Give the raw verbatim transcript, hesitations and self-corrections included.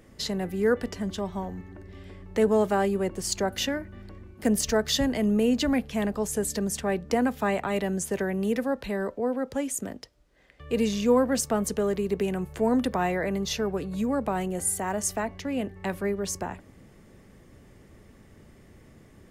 of your potential home. They will evaluate the structure, construction, and major mechanical systems to identify items that are in need of repair or replacement. It is your responsibility to be an informed buyer and ensure what you are buying is satisfactory in every respect.